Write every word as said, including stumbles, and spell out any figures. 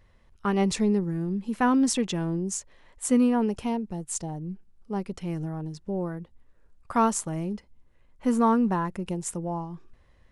On entering the room, he found Mister Jones sitting on the camp bedstead, like a tailor on his board, cross-legged, his long back against the wall.